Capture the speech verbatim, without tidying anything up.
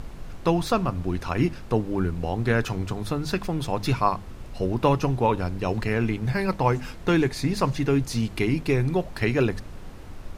到新聞媒體到互聯網嘅重重信息封鎖之下，好多中國人，尤其係年輕一代，對歷史甚至對自己嘅屋企嘅歷